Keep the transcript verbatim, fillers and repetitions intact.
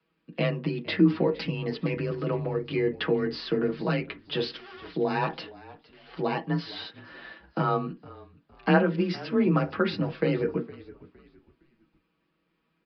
and the two fourteen is maybe a little more geared towards sort of like just flat, flatness. Um, out of these three, my personal favorite would